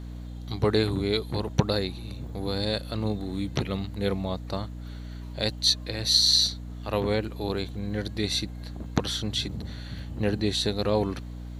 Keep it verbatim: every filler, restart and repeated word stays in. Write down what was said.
बड़े हुए और पढ़ाई की। वह अनुभवी फिल्म निर्माता एच एस रावल और एक निर्देशित प्रशंसित निर्देशक राहुल